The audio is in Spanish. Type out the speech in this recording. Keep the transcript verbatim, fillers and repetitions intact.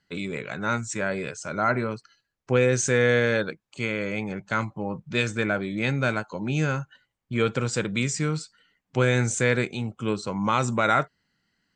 y de ganancia y de salarios. Puede ser que en el campo, desde la vivienda, la comida y otros servicios, pueden ser incluso más baratos